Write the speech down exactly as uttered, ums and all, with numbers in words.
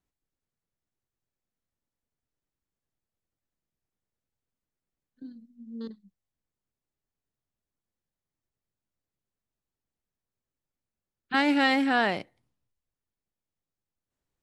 うんうん。はいはいはい。